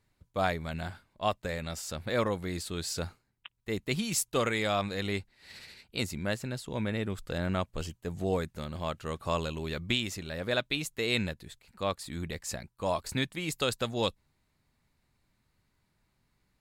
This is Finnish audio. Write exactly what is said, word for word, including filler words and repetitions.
päivänä Ateenassa Euroviisuissa teitte historiaa, eli ensimmäisenä Suomen edustajana nappasitte voiton Hard Rock Hallelujah-biisillä ja vielä pisteennätyskin kaksi yhdeksän kaksi. Nyt viisitoista vuotta